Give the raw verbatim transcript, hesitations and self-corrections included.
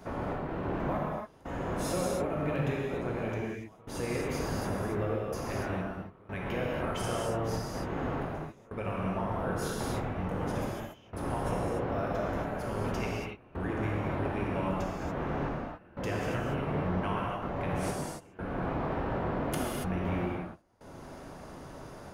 So what I'm going to do is I'm going to do saves and some reloads, and when I get ourselves a bit on Mars, the most it's possible, but it's going to take really, really long time. Definitely not going to make you